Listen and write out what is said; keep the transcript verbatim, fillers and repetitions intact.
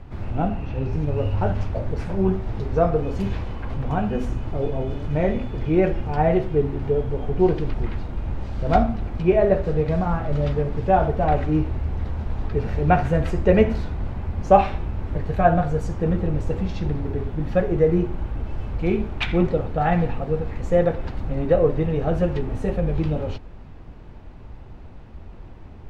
تمام؟ مش عايزين نغلط حد، بس نقول اكزامبل بسيط، مهندس او او مالك غير عارف بخطوره الكود. تمام؟ جه قال لك طب يا جماعه ان الارتفاع بتاع الايه؟ المخزن ستة متر، صح؟ ارتفاع المخزن ستة متر ما استفيدش بالفرق ده ليه؟ اوكي؟ وانت رحت عامل حضرتك حسابك ان ده اوردينري هازارد، المسافه ما بين الرشاشات